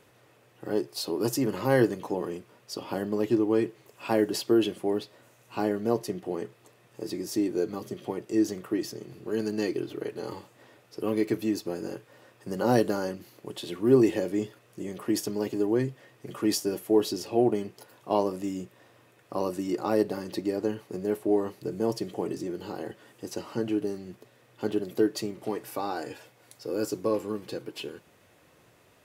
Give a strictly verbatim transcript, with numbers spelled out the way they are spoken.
Alright, so that's even higher than chlorine. So higher molecular weight, higher dispersion force, higher melting point. As you can see, the melting point is increasing. We're in the negatives right now, so don't get confused by that. And then iodine, which is really heavy, you increase the molecular weight, increase the forces holding all of the all of the iodine together, and therefore the melting point is even higher. It's one hundred and one hundred thirteen point five, so that's above room temperature.